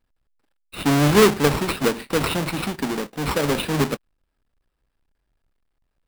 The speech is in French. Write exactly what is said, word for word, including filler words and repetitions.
Ce niveau est placé sous la tutelle scientifique de la Conservation des parcs.